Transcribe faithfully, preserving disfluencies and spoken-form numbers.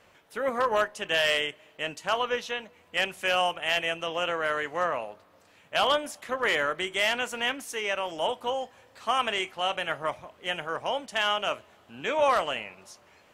through her work today in television, in film, and in the literary world. Ellen's career began as an M C at a local comedy club in her, in her hometown of New Orleans.